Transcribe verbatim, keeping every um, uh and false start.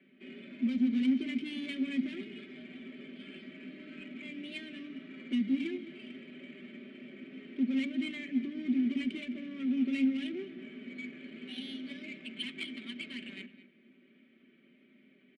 ¿Vuestro colegio tiene aquí alguna llave? El mío no. ¿El tuyo? ¿Tu colegio tiene, tú, tú tienes que ir con algún colegio o algo?